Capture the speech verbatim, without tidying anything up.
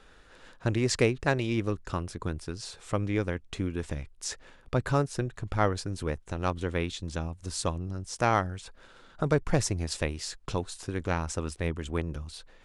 and he escaped any evil consequences from the other two defects by constant comparisons with and observations of the sun and stars, and by pressing his face close to the glass of his neighbours' windows